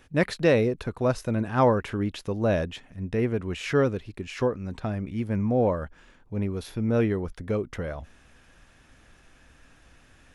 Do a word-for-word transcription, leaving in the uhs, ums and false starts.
Next day it took less than an hour to reach the ledge, and David was sure that he could shorten the time even more when he was familiar with the goat trail.